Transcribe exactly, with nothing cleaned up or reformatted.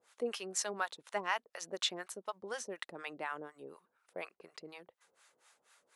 thinking so much of that as the chance of a blizzard coming down on you," Frank continued.